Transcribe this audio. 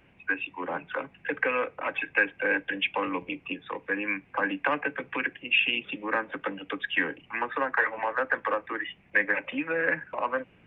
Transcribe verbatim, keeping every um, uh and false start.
de siguranță. Cred că acesta este principalul obiectiv, să oferim calitate pe pârtii și siguranță pentru toți schiorii. În măsura în care vom avea temperaturi negative, avem